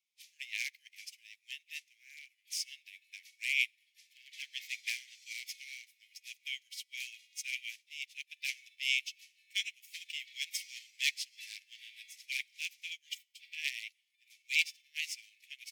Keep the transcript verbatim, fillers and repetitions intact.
pretty accurate yesterday. Wind did die out on Sunday with that rain. Um, everything down and blasted off. There was leftover swell up the Satellite Beach, up and down the beach. Kind of a funky wind swell mix on that one, and it's like leftovers from today in the waist high zone kind of